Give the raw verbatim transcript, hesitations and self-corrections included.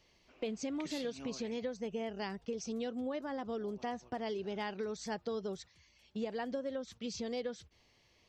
Pensemos en los prisioneros de guerra, que el Señor mueva la voluntad para liberarlos a todos. Y hablando de los prisioneros,